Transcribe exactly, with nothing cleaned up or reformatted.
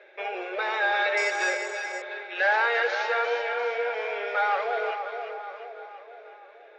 مارد لا يسمعون